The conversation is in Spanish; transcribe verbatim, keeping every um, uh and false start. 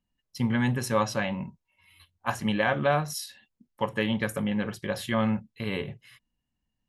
Simplemente se basa en asimilarlas por técnicas también de respiración, eh,